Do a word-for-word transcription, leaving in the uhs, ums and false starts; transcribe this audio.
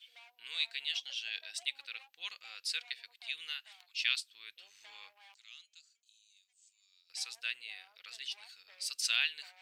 Ну и, конечно же, э, с некоторых пор э, церковь активно участвует в грантах и в создании различных э, социальных